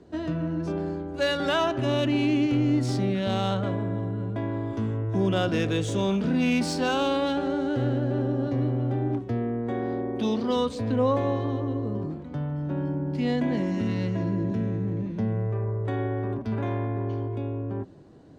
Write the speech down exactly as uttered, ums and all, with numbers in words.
De la caricia, una leve sonrisa, tu rostro tiene.